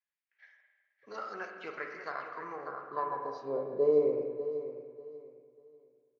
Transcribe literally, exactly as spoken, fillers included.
No, no, yo practicaba como la natación de,